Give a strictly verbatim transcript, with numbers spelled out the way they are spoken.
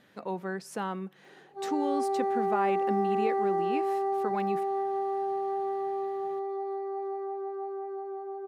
over some tools to provide immediate relief for when you